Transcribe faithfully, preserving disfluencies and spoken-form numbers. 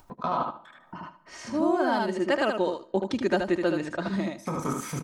とか、あ、そうなんですね。だからこう、大きくなっていったんですかね。そうそうそう